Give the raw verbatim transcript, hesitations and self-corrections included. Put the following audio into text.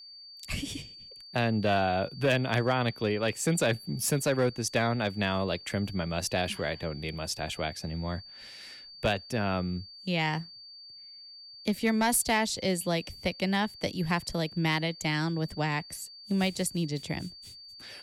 And uh, then, ironically, like since I since I wrote this down, I've now like trimmed my mustache where I don't need mustache wax anymore. But um, yeah, if your mustache is like thick enough that you have to like mat it down with wax, you might just need to trim.